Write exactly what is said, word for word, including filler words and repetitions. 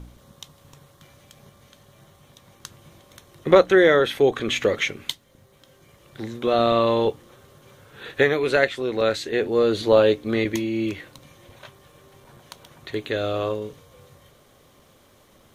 About three hours full construction. About, and it was actually less. It was like maybe take out